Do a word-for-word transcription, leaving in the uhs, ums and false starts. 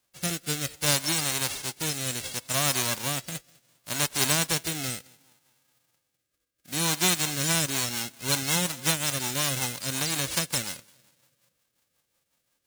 الخلق محتاجون إلى السكون والاستقرار والراحة التي لا تتم بوجود النهار والنور. جعل الله الليل سكنا